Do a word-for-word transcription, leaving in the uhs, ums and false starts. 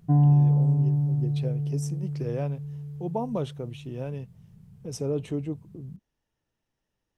Ee, onun yerine geçer kesinlikle yani, o bambaşka bir şey yani. Mesela çocuk